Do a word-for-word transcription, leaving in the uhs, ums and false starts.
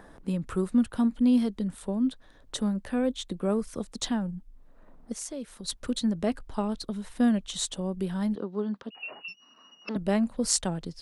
The improvement company had been formed to encourage the growth of the town. A safe was put in the back part of a furniture store behind a wooden partition. The bank was started.